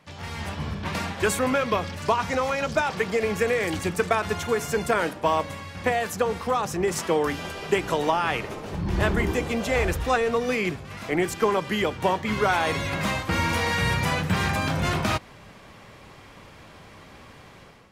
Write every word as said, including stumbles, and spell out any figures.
Just remember, Baccano ain't about beginnings and ends. It's about the twists and turns, bub. Paths don't cross in this story. They collide. Every Dick and Jan is playing the lead, and it's gonna be a bumpy ride.